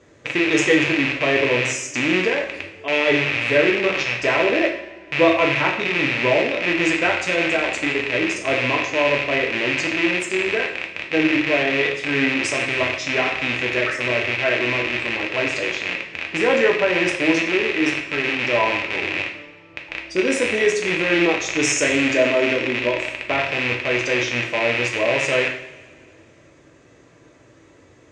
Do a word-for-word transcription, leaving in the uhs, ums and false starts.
I think this game's going to be playable on Steam Deck. I very much doubt it, but I'm happy to be wrong, because if that turns out to be the case, I'd much rather play it natively on Steam Deck than be playing it through something like Chiaki for decks and I can play it remotely from my PlayStation. Because the idea of playing this portably is pretty darn cool. So this appears to be very much the same demo that we got back on the PlayStation five as well. So